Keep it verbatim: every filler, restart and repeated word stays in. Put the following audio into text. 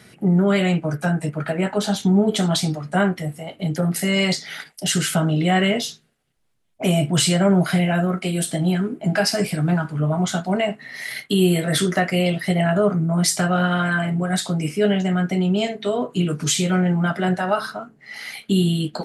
no era importante, porque había cosas mucho más importantes. Entonces sus familiares eh, pusieron un generador que ellos tenían en casa, dijeron, venga, pues lo vamos a poner. Y resulta que el generador no estaba en buenas condiciones de mantenimiento y lo pusieron en una planta baja y